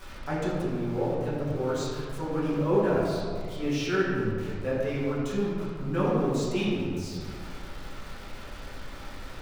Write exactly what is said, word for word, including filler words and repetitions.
I took the mule and the horse for what he owed us. He assured me that they were two noble steeds.